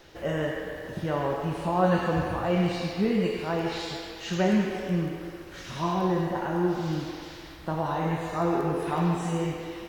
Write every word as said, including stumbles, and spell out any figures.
äh, ja, die Fahne vom Vereinigten Königreich schwenkten, strahlende Augen. Da war eine Frau im Fernsehen,